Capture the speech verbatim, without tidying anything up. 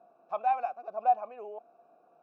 ทำได้ไหมล่ะถ้าเกิดทำได้ทำให้ดู